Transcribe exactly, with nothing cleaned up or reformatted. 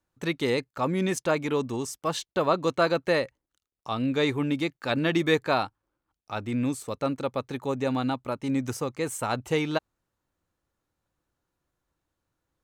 ಪತ್ರಿಕೆ ಕಮ್ಯುನಿಸ್ಟ್ ಆಗಿರೋದು ಸ್ಪಷ್ಟವಾಗ್ ಗೊತ್ತಾಗತ್ತೆ. ಅಂಗೈಹುಣ್ಣಿಗೆ ಕನ್ನಡಿ ಬೇಕಾ? ಅದಿನ್ನು ಸ್ವತಂತ್ರ ಪತ್ರಿಕೋದ್ಯಮನ ಪ್ರತಿನಿಧಿಸೋಕೆ ಸಾಧ್ಯ ಇಲ್ಲ.